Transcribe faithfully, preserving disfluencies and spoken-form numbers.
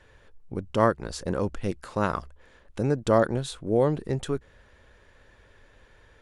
with darkness and opaque cloud. Then the darkness warmed into a